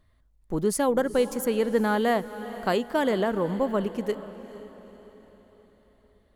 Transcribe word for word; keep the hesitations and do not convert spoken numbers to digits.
புதுசா உடற்பயிற்சி செய்யறதுனால கை கால் எல்லாம் ரொம்ப வலிக்குது.